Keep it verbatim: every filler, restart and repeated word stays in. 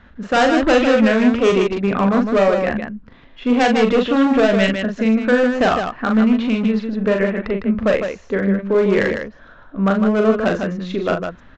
Besides the pleasure of knowing Katy to be almost well again, she had the additional enjoyment of seeing for herself how many changes for the better had taken place during the four years among the little cousins she loved.